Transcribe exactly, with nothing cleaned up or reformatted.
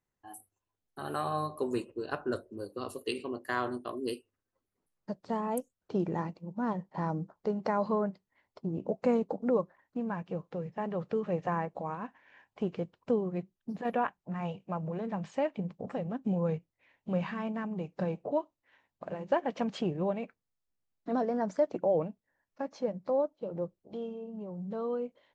À, nó, nó công việc vừa áp lực vừa cơ hội phát triển không là cao nên cậu nghĩ. Thật ra ấy, thì là nếu mà làm tên cao hơn thì ok cũng được, nhưng mà kiểu thời gian đầu tư phải dài quá, thì cái từ cái giai đoạn này mà muốn lên làm sếp thì cũng phải mất mười mười hai năm để cày cuốc, gọi là rất là chăm chỉ luôn ấy. Nếu mà lên làm sếp thì ổn, phát triển tốt, kiểu được đi nhiều nơi,